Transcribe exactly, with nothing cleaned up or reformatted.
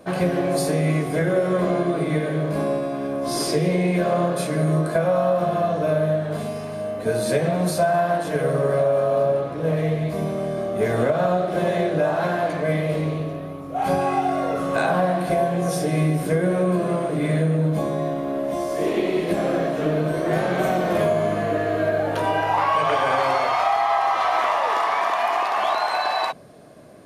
I can see through you, see your true colors, 'cause inside you're ugly, you're ugly like me. I can see through you, see your true